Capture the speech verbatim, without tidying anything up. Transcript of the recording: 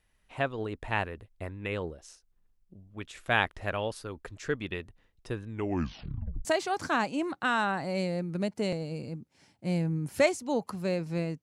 heavily padded and nailless, which fact had also contributed to the noise. רוצה לשאול אותך, האם באמת פייסבוק ו...